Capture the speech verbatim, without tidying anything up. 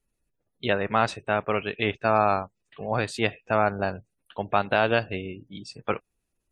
y además estaba, pro- estaba, como vos decías, estaban la- con pantallas y, y se pro-